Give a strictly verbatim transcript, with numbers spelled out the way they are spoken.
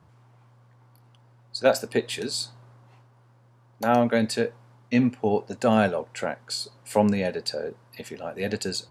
So that's the pictures. Now I'm going to import the dialogue tracks from the editor, if you like. The editor's